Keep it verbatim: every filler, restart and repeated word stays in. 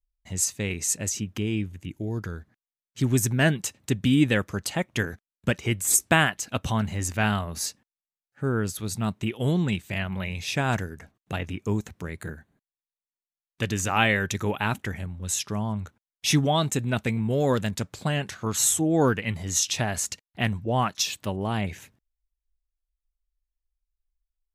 his face as he gave the order. He was meant to be their protector, but he'd spat upon his vows. Hers was not the only family shattered by the Oathbreaker. The desire to go after him was strong. She wanted nothing more than to plant her sword in his chest and watch the life.